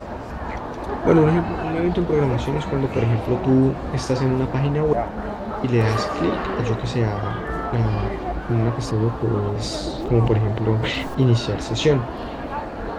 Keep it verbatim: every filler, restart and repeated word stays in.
Bueno, un, ejemplo, un evento en programación es cuando, por ejemplo, tú estás en una página web y le das clic a yo que sea una pestaña, pues, como por ejemplo iniciar sesión.